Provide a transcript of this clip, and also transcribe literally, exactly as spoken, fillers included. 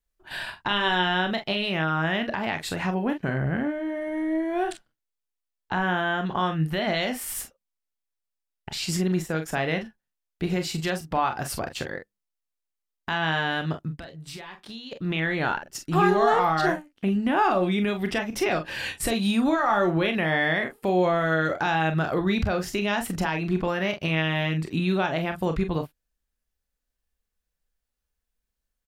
Um, and I actually have a winner. Um, on this, she's going to be so excited because she just bought a sweatshirt. Um, but Jackie Marriott, you oh, are our, Jack. I know, you know, for Jackie too. So you were our winner for, um, reposting us and tagging people in it. And you got a handful of people to